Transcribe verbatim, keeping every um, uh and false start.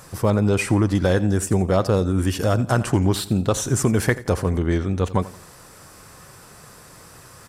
waren in der Schule die Leiden des jungen Werther sich antun mussten. Das ist so ein Effekt davon gewesen, dass man